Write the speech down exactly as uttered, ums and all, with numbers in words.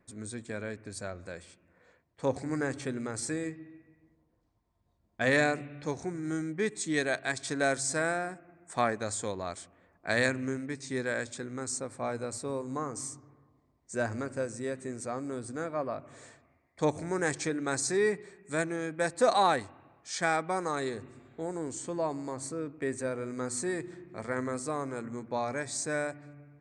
Sözümüzü gərək düzəldək. Toxumun əkilməsi, əgər toxum münbit yerə əkilərsə, faydası olar. Əgər münbit yerə əkilməzsə, faydası olmaz. Zəhmət, əziyyət insanın özünə qalar. Toxumun əkilməsi və növbəti ay, Şəban ayı, onun sulanması, becərilməsi Ramazan-ül-Mübarəksə